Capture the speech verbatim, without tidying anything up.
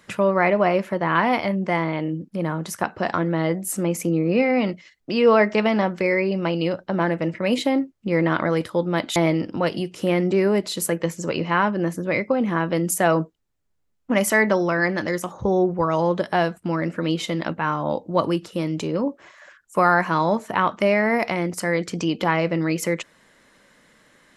control right away for that. And then, you know, just got put on meds my senior year, and you are given a very minute amount of information. You're not really told much, and what you can do, it's just like, this is what you have and this is what you're going to have. And so when I started to learn that there's a whole world of more information about what we can do for our health out there, and started to deep dive and research